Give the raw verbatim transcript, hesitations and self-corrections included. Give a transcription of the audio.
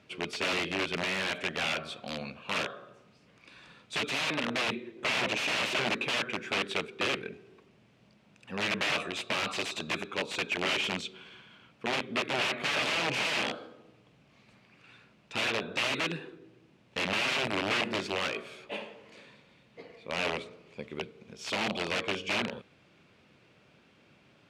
which would say he was a man after God's own heart. So today I'm going to be proud to share some of the character traits of David and read about his responses to difficult situations from what I call his own journal, titled David, a Man Who Lived His Life. So I always think of it as Psalms as like his journal.